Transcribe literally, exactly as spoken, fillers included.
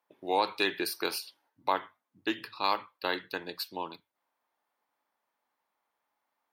what they discussed, but Big Heart died the next morning.